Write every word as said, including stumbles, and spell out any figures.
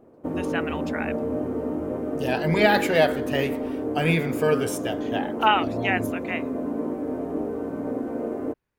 the Seminole tribe. Yeah, and we actually have to take an even further step back. Oh, yes, okay.